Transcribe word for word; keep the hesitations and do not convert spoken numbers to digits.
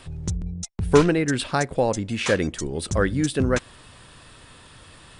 Furminator's high-quality deshedding tools are used in